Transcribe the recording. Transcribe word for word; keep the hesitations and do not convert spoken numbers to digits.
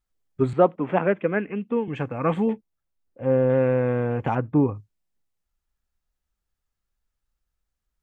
بالظبط. وفي حاجات كمان انتوا مش هتعرفوا آه تعدوها.